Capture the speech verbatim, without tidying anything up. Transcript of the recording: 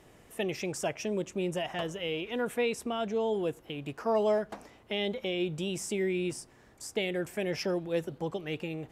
finishing section, which means it has a interface module with a decurler and a D series standard finisher with booklet making